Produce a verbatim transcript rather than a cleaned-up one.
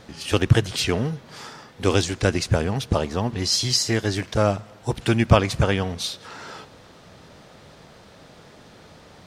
sur des prédictions de résultats d'expérience, par exemple. Et si ces résultats obtenus par l'expérience